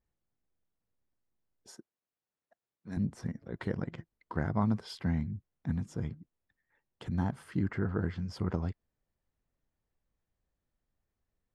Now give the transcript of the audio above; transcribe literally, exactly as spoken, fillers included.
S- Then say, okay, like grab onto the string, and it's like, can that future version sort of like